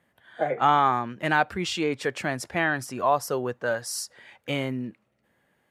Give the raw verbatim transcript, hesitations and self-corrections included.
Right. Um, and I appreciate your transparency also with us in